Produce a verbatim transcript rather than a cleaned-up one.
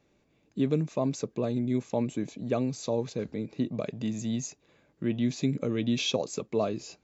even farms supplying new farms with young sows have been hit by disease reducing already short supplies